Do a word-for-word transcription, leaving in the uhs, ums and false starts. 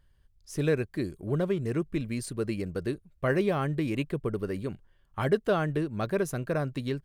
சிலருக்கு, உணவை நெருப்பில் வீசுவது என்பது பழைய ஆண்டு எரிக்கப்படுவதையும், அடுத்த ஆண்டு மகர சங்கராந்தியில்